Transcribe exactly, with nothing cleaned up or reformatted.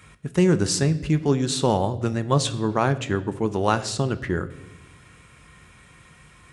If they are the same people you saw, then they must have arrived here before the last sun appeared.